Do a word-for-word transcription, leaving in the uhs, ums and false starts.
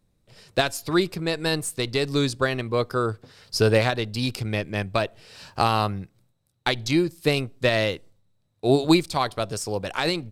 That's three commitments. They did lose Brandon Booker, so they had a decommitment. But um, I do think that we've talked about this a little bit. I think